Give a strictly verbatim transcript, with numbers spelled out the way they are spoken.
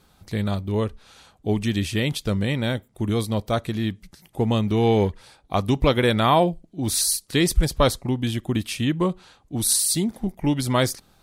treinador ou dirigente também, né? Curioso notar que ele comandou a dupla Grenal, os três principais clubes de Curitiba, os cinco clubes mais